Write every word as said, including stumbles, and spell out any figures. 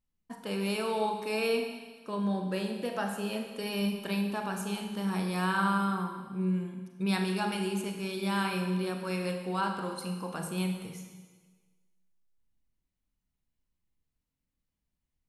Te veo que como veinte pacientes, treinta pacientes allá. mm, mi amiga me dice que ella en un día puede ver cuatro o cinco pacientes.